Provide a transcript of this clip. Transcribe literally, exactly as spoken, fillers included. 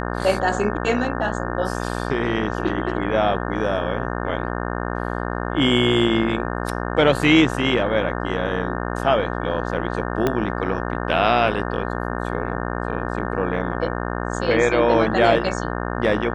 Te estás sintiendo en casa, entonces. Sí, sí, cuidado, cuidado, ¿eh? Bueno. Y, pero sí, sí, a ver, aquí, eh, ¿sabes? Los servicios públicos, los hospitales, todo eso funciona, eso sin problema. Sí, Pero sí, ya, que sí. ya yo